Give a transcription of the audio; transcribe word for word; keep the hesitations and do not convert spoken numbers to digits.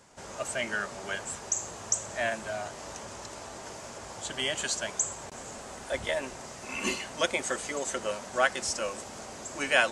a finger width, and uh, should be interesting. Again, looking for fuel for the rocket stove, we've got